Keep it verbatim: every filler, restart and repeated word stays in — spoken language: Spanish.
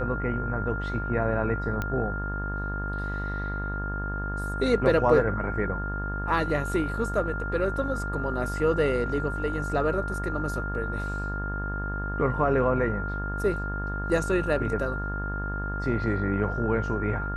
lo que hay una toxicidad de la leche en el juego. Sí, los pero jugadores, pues, me refiero. Ah, ya, sí, justamente. Pero esto es como nació de League of Legends. La verdad es que no me sorprende. ¿Tú has jugado a League of Legends? Sí, ya estoy rehabilitado. Sí, sí, sí, yo jugué en su día.